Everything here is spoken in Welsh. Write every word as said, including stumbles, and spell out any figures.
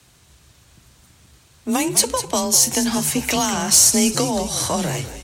Faint o bobl sydd yn hoffi glas neu goch orau?